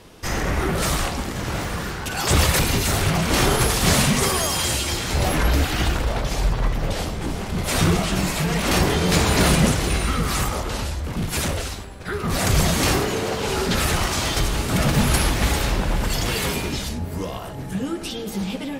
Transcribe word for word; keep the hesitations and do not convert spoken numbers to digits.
Blue team's inhibitor